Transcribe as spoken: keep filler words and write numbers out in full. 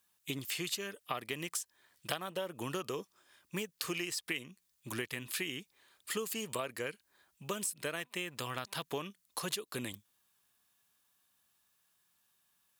ᱤᱧ future organics ᱫᱟᱱᱟᱫᱟᱨ ᱜᱩᱸᱰᱟᱹ ᱫᱚ ᱢᱤᱫ ᱛᱷᱩᱞᱤ ᱥᱯᱨᱤᱝ ᱜᱞᱩᱴᱮᱱ ᱯᱷᱨᱤ ᱯᱷᱞᱩᱯᱷᱤ ᱵᱟᱨᱜᱟᱨ ᱵᱟᱱᱥ ᱫᱟᱨᱟᱭᱛᱮ ᱫᱚᱦᱲᱟ ᱛᱷᱟᱯᱚᱱ ᱠᱷᱚᱡᱚᱜ ᱠᱟᱹᱱᱟᱹᱧ ᱾